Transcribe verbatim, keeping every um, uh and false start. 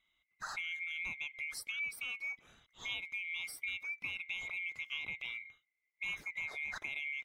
بهمن با بوستان ساده هر دو مسند در بحر متقاربان. برخی پژوهشگران